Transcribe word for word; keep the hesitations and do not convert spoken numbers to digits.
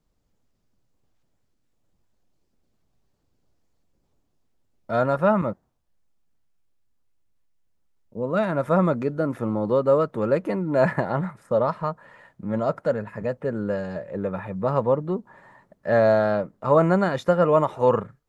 انا فاهمك. والله انا فاهمك جدا في الموضوع دوت، ولكن انا بصراحة من اكتر الحاجات اللي, اللي بحبها برضو، آه هو ان انا اشتغل وانا حر.